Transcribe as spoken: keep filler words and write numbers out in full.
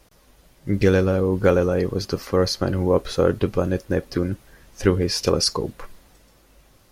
Galileo Galilei was the first man who observed the planet Neptune through his telescope.